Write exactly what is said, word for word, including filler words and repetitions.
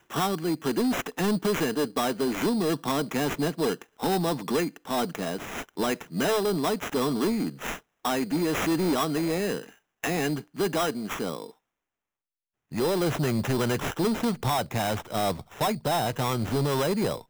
Proudly produced and presented by the Zoomer Podcast Network, home of great podcasts like Marilyn Lightstone Reads, Idea City on the Air, and The Garden Show. You're listening to an exclusive podcast of Fight Back on Zoomer Radio.